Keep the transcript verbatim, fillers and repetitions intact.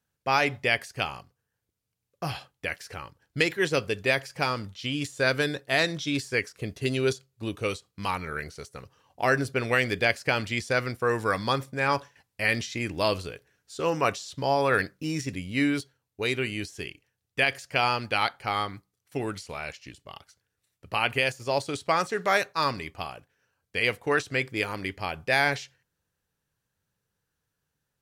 by Dexcom. Oh, Dexcom, makers of the Dexcom G seven and G six continuous glucose monitoring system. Arden's been wearing the Dexcom G seven for over a month now, and she loves it. So much smaller and easy to use. Wait till you see. Dexcom.com forward slash juicebox. The podcast is also sponsored by Omnipod. They, of course, make the Omnipod Dash.